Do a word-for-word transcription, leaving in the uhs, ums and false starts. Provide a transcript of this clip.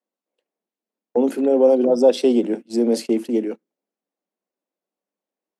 Onun filmleri bana biraz daha şey geliyor. İzlemesi keyifli geliyor.